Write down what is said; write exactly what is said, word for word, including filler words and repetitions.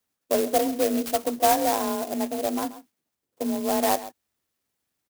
Por diferencia, en mi facultad, la, en la carrera más como barata.